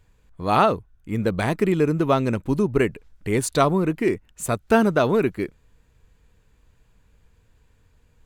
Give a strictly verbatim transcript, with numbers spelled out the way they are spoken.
Wow! இந்த பேக்கரில இருந்து வாங்குன புது பிரெட் டேஸ்டாவும் இருக்கு சத்தானதாவும் இருக்கு.